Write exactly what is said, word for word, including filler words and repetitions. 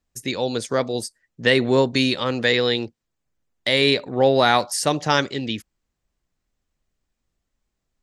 the Ole Miss Rebels. They will be unveiling a rollout sometime in the